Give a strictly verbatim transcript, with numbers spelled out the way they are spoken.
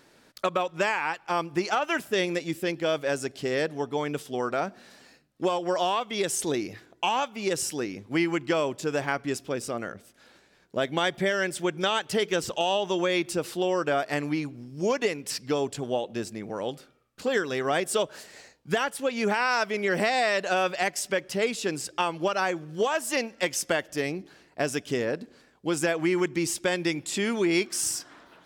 about that. Um, the other thing that you think of as a kid, we're going to Florida. Well, we're obviously, obviously, we would go to the happiest place on earth. Like, my parents would not take us all the way to Florida, and we wouldn't go to Walt Disney World. Clearly, right? So that's what you have in your head of expectations. Um, what I wasn't expecting as a kid was that we would be spending two weeks